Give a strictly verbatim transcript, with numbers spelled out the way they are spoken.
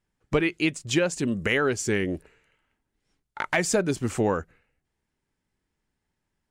But it, it's just embarrassing. I've said this before.